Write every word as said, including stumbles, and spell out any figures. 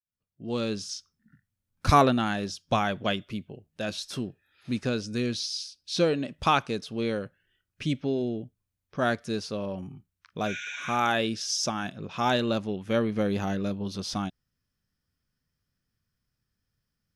was colonized by white people. That's two. Because there's certain pockets where people practice um like high science, high level, very, very high levels of science.